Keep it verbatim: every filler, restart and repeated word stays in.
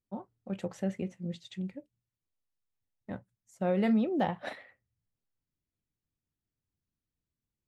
O o çok ses getirmişti çünkü. Ya, söylemeyeyim de.